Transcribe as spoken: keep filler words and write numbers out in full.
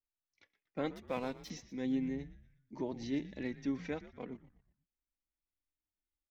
Peinte par l'artiste mayennais Gourdier, elle a été offerte par le